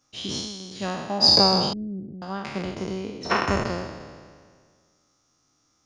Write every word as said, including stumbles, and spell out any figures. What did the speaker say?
Efficience par rapport à les téléspectateurs.